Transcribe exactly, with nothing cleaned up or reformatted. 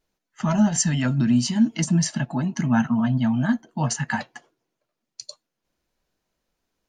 Fora del seu lloc d'origen és més freqüent trobar-lo enllaunat o assecat.